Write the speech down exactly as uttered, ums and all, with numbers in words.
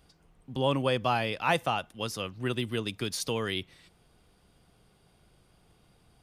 blown away by, I thought was a really, really good story.